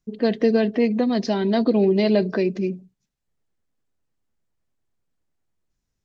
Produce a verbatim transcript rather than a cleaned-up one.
करते करते एकदम अचानक रोने लग गई थी।